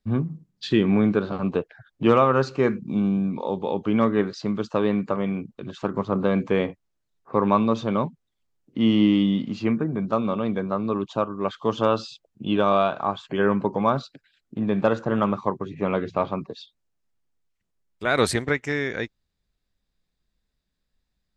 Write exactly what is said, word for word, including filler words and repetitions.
Ujú. Sí, muy interesante. Yo la verdad es que mm, op- opino que siempre está bien también el estar constantemente formándose, ¿no? Y, y siempre intentando, ¿no? Intentando luchar las cosas, ir a, a aspirar un poco más, intentar estar en una mejor posición en la que estabas antes. Claro, siempre hay que, hay